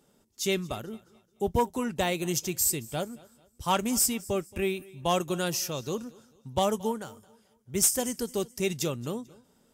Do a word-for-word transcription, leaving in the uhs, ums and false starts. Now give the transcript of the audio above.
Chamber উপকূল diagnostic centre pharmacy পট্রি Barguna সদর বরগুনা। বিস্তারিত তথ্যের জন্য